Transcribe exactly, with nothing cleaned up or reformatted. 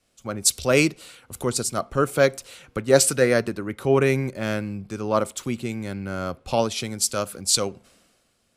when it's played. Of course, that's not perfect, but yesterday I did the recording and did a lot of tweaking and uh, polishing and stuff, and so